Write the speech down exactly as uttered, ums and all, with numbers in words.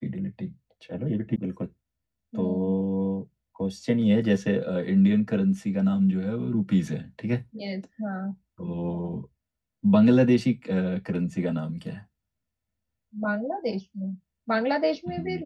Utility, चलो ये भी ठीक बिल्कुल। हुँ। तो क्वेश्चन ये है जैसे अ, इंडियन करेंसी का नाम जो है वो रुपीज़ है, ठीक है? यस, हाँ। तो बांग्लादेशी अ, करेंसी का नाम क्या है? बांग्लादेश में? बांग्लादेश में भी हुँ।